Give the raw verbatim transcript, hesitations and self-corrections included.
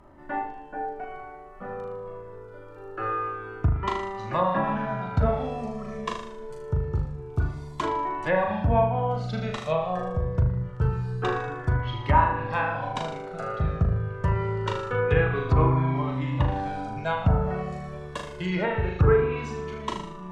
Mama told you there was to be fun. She got how what he could do, never told him what he could not. He had a crazy